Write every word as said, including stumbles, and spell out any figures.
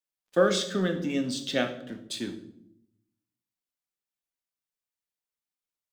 First Corinthians chapter two.